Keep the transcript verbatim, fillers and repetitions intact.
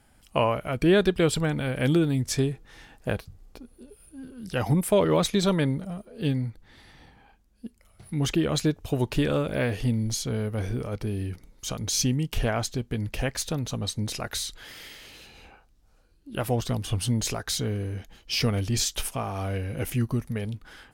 Og, og det her, det bliver jo simpelthen anledning til, at ja, hun får jo også ligesom en, en måske også lidt provokeret af hendes, hvad hedder det, sådan semi-kæreste Ben Caxton, som er sådan en slags, jeg forestiller mig som sådan en slags øh, journalist fra øh, A Few Good Men,